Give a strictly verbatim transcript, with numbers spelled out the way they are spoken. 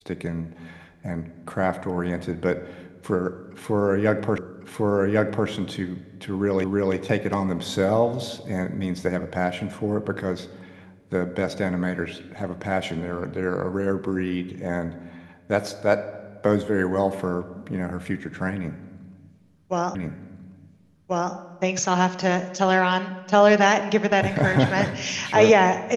and and craft oriented, but for for a young person for a young person to to really really take it on themselves, and it means they have a passion for it, because the best animators have a passion. They're they're a rare breed, and that's that bodes very well for you know her future training. Well, well, thanks. I'll have to tell her on tell her that and give her that encouragement. Sure. uh, yeah.